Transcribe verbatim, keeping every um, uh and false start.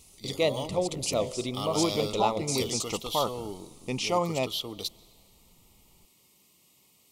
But again, he told himself that he must make allowances. Who had been talking with Mister Parker and showing that